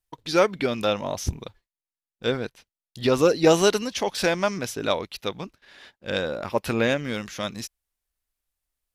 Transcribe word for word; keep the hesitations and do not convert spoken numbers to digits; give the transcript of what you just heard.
Çok güzel bir gönderme aslında. Evet. Yaza, yazarını çok sevmem mesela o kitabın. Ee, hatırlayamıyorum şu an.